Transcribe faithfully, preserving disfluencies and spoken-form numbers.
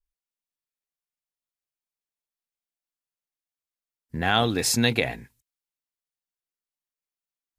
Now listen again.